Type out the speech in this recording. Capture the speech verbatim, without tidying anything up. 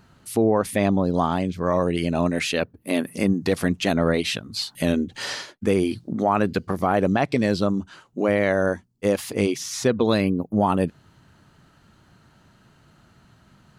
four family lines were already in ownership in, in different generations. And they wanted to provide a mechanism where if a sibling wanted